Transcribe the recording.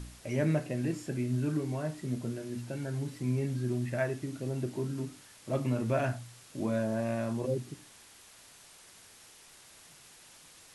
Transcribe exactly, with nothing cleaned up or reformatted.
ايام ما كان لسه بينزلوا المواسم وكنا بنستنى الموسم ينزل ومش عارف ايه والكلام ده كله. راجنر بقى ومراته.